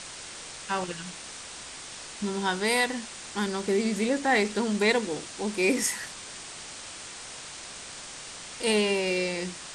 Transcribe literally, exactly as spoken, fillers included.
Ah, bueno. Vamos a ver. Ah, no, qué difícil está esto. ¿Es un verbo o qué es? Eh,